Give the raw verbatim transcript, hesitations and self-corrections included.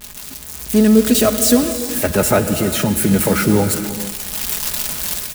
Wie eine mögliche Option? Ja, das halte ich jetzt schon für eine Verschwörungs...